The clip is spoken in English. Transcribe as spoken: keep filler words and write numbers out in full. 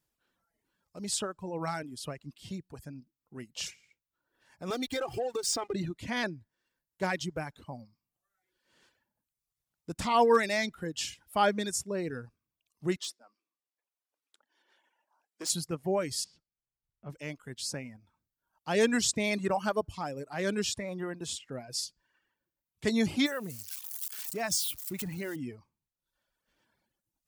Let me circle around you so I can keep within reach. And let me get a hold of somebody who can guide you back home. The tower in Anchorage, five minutes later, reached them. This is the voice of Anchorage saying, I understand you don't have a pilot. I understand you're in distress. Can you hear me? Yes, we can hear you.